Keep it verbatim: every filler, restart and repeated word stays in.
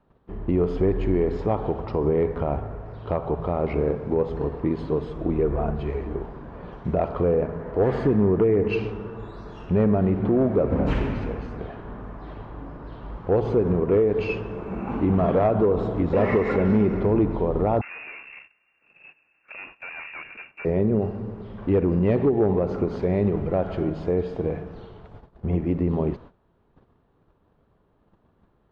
i osvećuje svakog čoveka, kako kaže Gospod Hristos u Evanđelju. Dakle, posljednju reč nema ni tuga, braći i sestre. Posljednju reč ima radost i zato se mi toliko radimo jer u njegovom vaskrsenju, braćo i sestre, mi vidimo i